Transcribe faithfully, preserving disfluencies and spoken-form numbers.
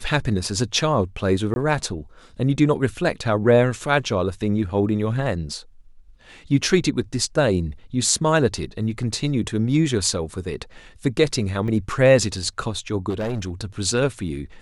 happiness as a child plays with a rattle, and you do not reflect how rare and fragile a thing you hold in your hands. You treat it with disdain, you smile at it, and you continue to amuse yourself with it, forgetting how many prayers it has cost your good angel to preserve for you